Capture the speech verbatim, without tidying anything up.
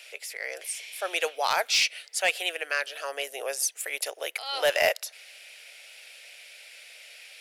experience for me to watch, so I can't even imagine how amazing it was for you to, like, Ugh. live it.